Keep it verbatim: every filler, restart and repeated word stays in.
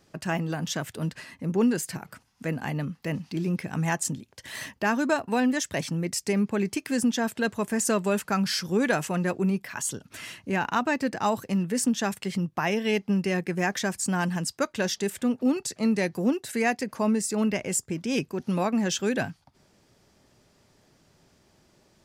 Parteienlandschaft und im Bundestag, wenn einem denn die Linke am Herzen liegt. Darüber wollen wir sprechen mit dem Politikwissenschaftler Professor Wolfgang Schröder von der Uni Kassel. Er arbeitet auch in wissenschaftlichen Beiräten der gewerkschaftsnahen Hans-Böckler-Stiftung und in der Grundwertekommission der S P D. Guten Morgen, Herr Schröder.